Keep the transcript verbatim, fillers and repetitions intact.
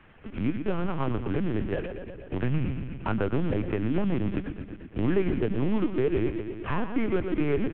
இருட்டான ஆளுக்குள்ள நுழைஞ்சாரு. உடனே அந்த ரூம் லைட் எல்லாம் இருந்துச்சு. உள்ள இருந்த நூறு பேரு ஹாப்பி பர்த்டேன்னு